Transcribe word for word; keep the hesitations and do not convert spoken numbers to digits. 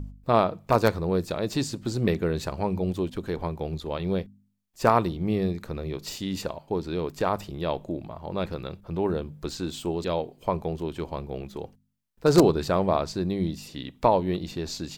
那大家可能会讲，哎，其实不是每个人想换工作就可以换工作啊，因为家里面可能有妻小或者有家庭要顾嘛，那可能很多人不是说要换工作就换工作。但是我的想法是，你与其抱怨一些事情，